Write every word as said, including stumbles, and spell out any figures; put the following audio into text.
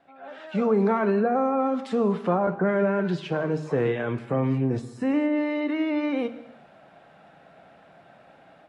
You ain't got love too far, girl, I'm just trying to say I'm from the city.